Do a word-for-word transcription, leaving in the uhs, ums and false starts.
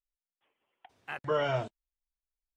Bruh.